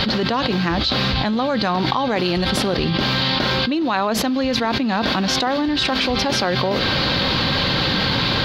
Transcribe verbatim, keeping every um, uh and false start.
into the docking hatch and lower dome already in the facility. Meanwhile, assembly is wrapping up on a Starliner structural test article